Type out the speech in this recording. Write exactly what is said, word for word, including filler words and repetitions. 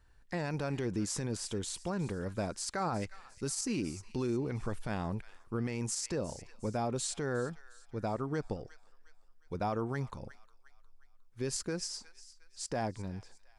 And under the sinister splendor of that sky, the sea, blue and profound, remains still, without a stir, without a ripple, without a wrinkle. Viscous, stagnant,